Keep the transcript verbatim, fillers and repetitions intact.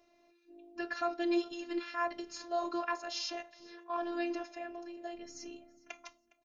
The company even had its logo as a ship, honoring their family legacies.